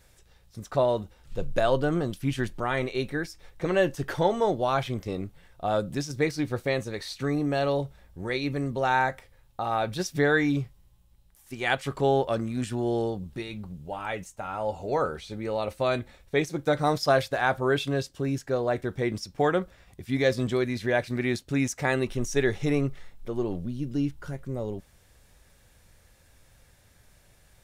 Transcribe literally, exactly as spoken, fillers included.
It's called The Beldam and features Brian Akers. Coming out of Tacoma, Washington. Uh, this is basically for fans of extreme metal, Raven Black, uh, just very theatrical, unusual, big, wide style horror. Should be a lot of fun. Facebook.com slash The Apparitionist. Please go like their page and support them. If you guys enjoy these reaction videos, please kindly consider hitting the little weed leaf, clicking the little